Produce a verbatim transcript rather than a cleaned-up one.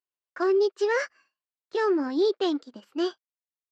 こんにちは。今日もいい天気ですね。